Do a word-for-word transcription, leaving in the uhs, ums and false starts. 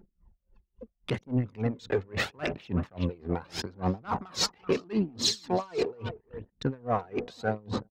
getting a glimpse of reflection from these masks as well. Now that mask, it leans slightly to the right, so